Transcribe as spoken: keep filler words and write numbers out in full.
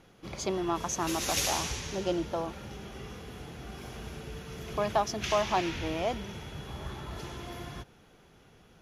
Kasi may mga kasama pa siya na ganito. four thousand four hundred.